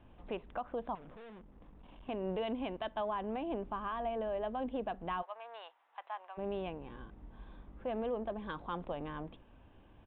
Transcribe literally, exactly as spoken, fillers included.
ออฟฟิศก็คือสองทุ่มเห็นเดือนเห็นแต่ตะวันไม่เห็นฟ้าอะไรเลยแล้วบางทีแบบดาวก็ไม่มีพระจันทร์ก็ไม่มีอย่างเงี้ยคือยังไม่รู้จะไปหาความสวยงาม